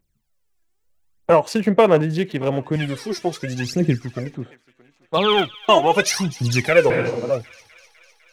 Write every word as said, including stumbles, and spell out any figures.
Alors, si tu me parles d'un D J qui est vraiment connu de fou, je pense que D J Snake est le plus connu de tous. Non, non, non, non, mais en fait, je suis fou, D J Khaled, en fait, voilà.